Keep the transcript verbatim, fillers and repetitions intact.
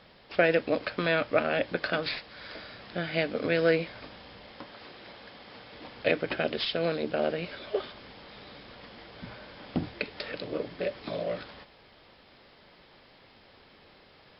afraid it won't come out right because I haven't really ever tried to show anybody. Get that a little bit more.